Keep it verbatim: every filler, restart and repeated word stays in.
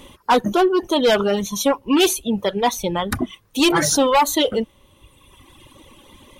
Actualmente la organización Miss International tiene su base en